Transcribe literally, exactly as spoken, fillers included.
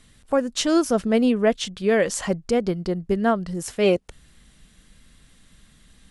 for the chills of many wretched years had deadened and benumbed his faith.